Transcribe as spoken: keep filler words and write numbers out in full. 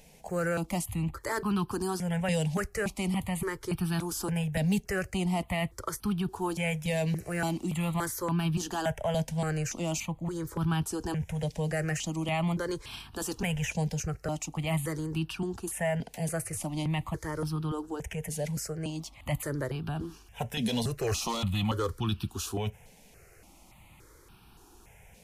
Akkor kezdtünk elgondolkodni azon, hogy vajon hogy történhet ez meg kétezer-huszonnégyben, mi történhetett. Azt tudjuk, hogy egy um, olyan ügyről van szó, amely vizsgálat alatt van, és olyan sok új információt nem tud a polgármester úr elmondani, de azért mégis fontosnak tartsuk, hogy ezzel indítsunk, hiszen ez azt hiszem, hogy egy meghatározó dolog volt kétezer-huszonnégy decemberében. Hát igen, az utolsó erdélyi magyar politikus volt.